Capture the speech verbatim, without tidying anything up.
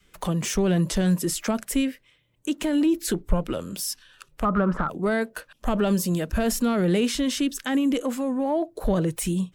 control and turns destructive, it can lead to problems. Problems at work, problems in your personal relationships, and in the overall quality